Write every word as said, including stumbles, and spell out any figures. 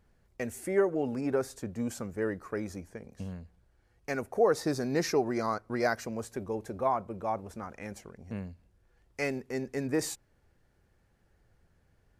And fear will lead us to do some very crazy things. Mm. And of course, his initial rea- reaction was to go to God, but God was not answering him. Mm. And in, in this